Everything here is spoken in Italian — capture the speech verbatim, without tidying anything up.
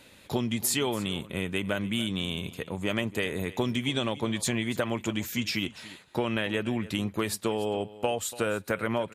condizioni eh, dei bambini che ovviamente eh, condividono condizioni di vita molto difficili con gli adulti in questo post terremoto.